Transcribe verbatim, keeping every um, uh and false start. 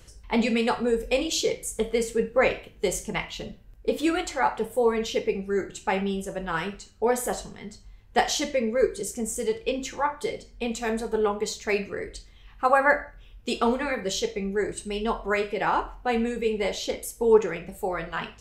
and you may not move any ships if this would break this connection. If you interrupt a foreign shipping route by means of a knight or a settlement, that shipping route is considered interrupted in terms of the longest trade route. However, the owner of the shipping route may not break it up by moving their ships bordering the foreign knight.